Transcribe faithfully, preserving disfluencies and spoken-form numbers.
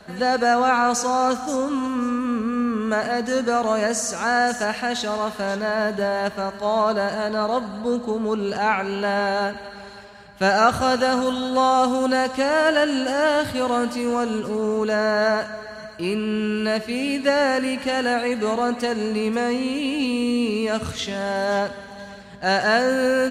كذب وعصى ثم أدبر يسعى فحشر فنادى فقال أنا ربكم الأعلى فأخذه الله نكال الآخرة والأولى إن في ذلك لعبرة لمن يخشى.